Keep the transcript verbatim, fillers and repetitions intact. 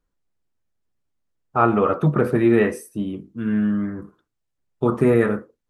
Allora, tu preferiresti mh, poter